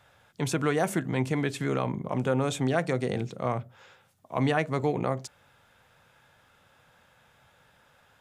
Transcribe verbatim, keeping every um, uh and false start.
jamen, så blev jeg fyldt med en kæmpe tvivl om, om der var noget, som jeg gjorde galt, og om jeg ikke var god nok.